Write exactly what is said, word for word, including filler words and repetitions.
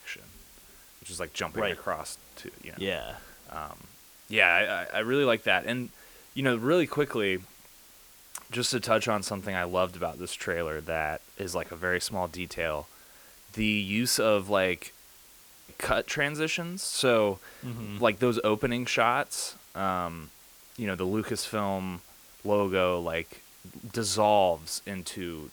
which is like jumping right. across to, you know. Yeah. Um, yeah, I, I really like that. And, you know, really quickly, just to touch on something I loved about this trailer that is like a very small detail, the use of like cut transitions. So mm-hmm. like those opening shots, um, you know, the Lucasfilm logo like dissolves into